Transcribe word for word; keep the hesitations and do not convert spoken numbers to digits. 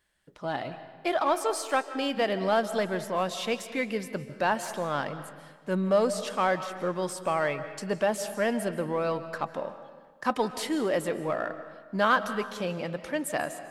play. It also struck me that in Love's Labour's Lost, Shakespeare gives the best lines, the most charged verbal sparring, to the best friends of the royal couple. Couple two, as it were, not to the king and the princess,